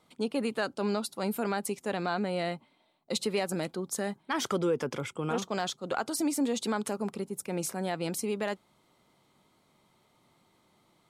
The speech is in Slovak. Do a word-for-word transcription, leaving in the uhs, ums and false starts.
Niekedy tá, to množstvo informácií, ktoré máme, je ešte viac metúce. Naškoduje to trošku, no? Trošku na škodu. A to si myslím, že ešte mám celkom kritické myslenie a viem si vyberať.